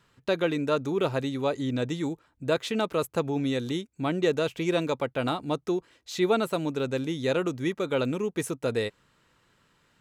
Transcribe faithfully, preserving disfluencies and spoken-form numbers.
ಬೆಟ್ಟಗಳಿಂದ ದೂರ ಹರಿಯುವ ಈ ನದಿಯು ದಕ್ಷಿಣ ಪ್ರಸ್ಥಭೂಮಿಯಲ್ಲಿ ಮಂಡ್ಯದ ಶ್ರೀರಂಗಪಟ್ಟಣ ಮತ್ತು ಶಿವನಸಮುದ್ರದಲ್ಲಿ ಎರಡು ದ್ವೀಪಗಳನ್ನು ರೂಪಿಸುತ್ತದೆ.